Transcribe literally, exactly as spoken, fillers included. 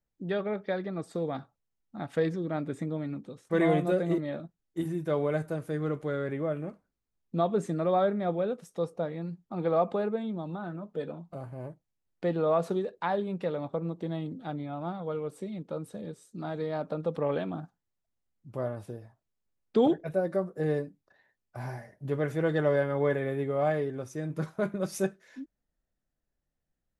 Yo creo que alguien lo suba a Facebook durante cinco minutos. Pero No, no igualito, tengo y, miedo. y si tu abuela está en Facebook lo puede ver igual, ¿no? No, pues si no lo va a ver mi abuela, pues todo está bien. Aunque lo va a poder ver mi mamá, ¿no? Pero, Ajá. pero lo va a subir alguien que a lo mejor no tiene a mi mamá o algo así. Entonces no haría tanto problema. Bueno, sí. Pero ¿Tú? acá está com- eh, ay, yo prefiero que lo vea mi abuela y le digo, ay, lo siento, no sé.